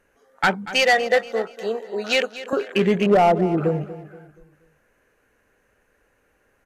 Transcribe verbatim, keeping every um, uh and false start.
அத்திறந்த தூக்கின் உயிர்க்கு இறுதியாகிவிடும்.